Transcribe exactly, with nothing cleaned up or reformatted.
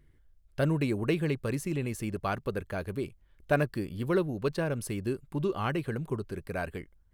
தன்னுடைய உடைகளைப் பரிசீலனை செய்து பார்ப்பதற்காகவே தனக்கு இவ்வளவு உபசாரம் செய்து புது ஆடைகளும் கொடுத்திருக்கிறார்கள்.